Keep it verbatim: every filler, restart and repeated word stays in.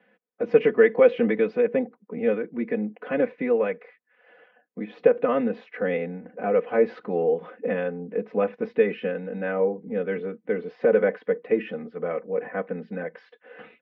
That's such a great question, because I think, you know, that we can kind of feel like we've stepped on this train out of high school and it's left the station, and now, you know, there's a there's a set of expectations about what happens next.